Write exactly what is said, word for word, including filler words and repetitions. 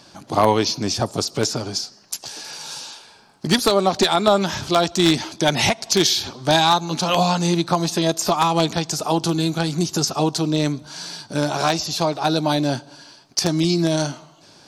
Brauche ich nicht, habe was Besseres. Dann gibt es aber noch die anderen, vielleicht die dann hektisch werden und sagen, oh nee, wie komme ich denn jetzt zur Arbeit? Kann ich das Auto nehmen? Kann ich nicht das Auto nehmen? Äh, erreiche ich heute alle meine Termine?